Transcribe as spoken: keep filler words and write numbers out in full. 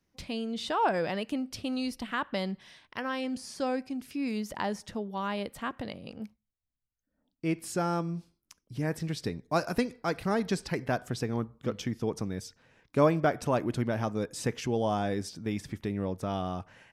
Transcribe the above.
teen show, and it continues to happen. And I am so confused as to why it's happening. It's, um, yeah, it's interesting. I, I think, uh, can I just take that for a second? I've got two thoughts on this. Going back to like, we're talking about how the sexualized these fifteen year olds are.